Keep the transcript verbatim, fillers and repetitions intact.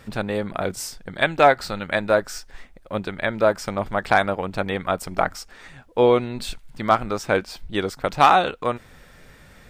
Unternehmen als im M DAX und im N DAX und im M DAX sind nochmal kleinere Unternehmen als im DAX. Und die machen das halt jedes Quartal und